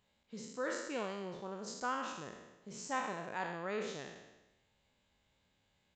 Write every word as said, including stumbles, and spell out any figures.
His first feeling was one of astonishment, his second of admiration.